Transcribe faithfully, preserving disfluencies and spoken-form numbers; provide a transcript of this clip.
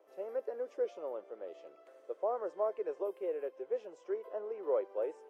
entertainment and nutritional information. The Farmers Market is located at Division Street and Leroy Place